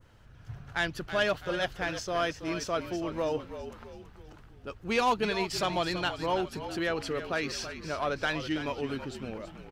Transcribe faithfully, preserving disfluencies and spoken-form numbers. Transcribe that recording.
And to play off the left-hand side, the inside forward role, look, we are going to need someone in that role to, to be able to replace, you know, either Danny Zouma or Lucas Moura.